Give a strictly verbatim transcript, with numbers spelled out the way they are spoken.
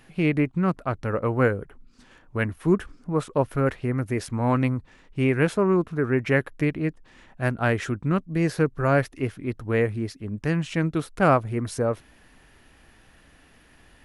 he did not utter a word. When food was offered him this morning, he resolutely rejected it, and I should not be surprised if it were his intention to starve himself